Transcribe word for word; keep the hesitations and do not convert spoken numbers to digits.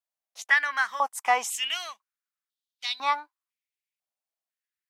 下の魔法使いスノーだにゃん。